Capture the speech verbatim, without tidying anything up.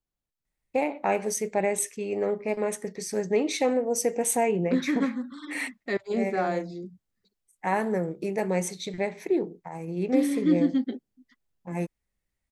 quer, aí você parece que não quer mais que as pessoas nem chamem você para sair, né? Tipo, É é, verdade. ah, não, ainda mais se tiver frio. Aí, minha filha, aí.